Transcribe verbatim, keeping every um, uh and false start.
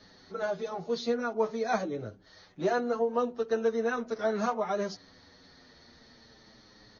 في أنفسنا وفي أهلنا، لأنه منطق الذي لا ينطق عن الهوى عليه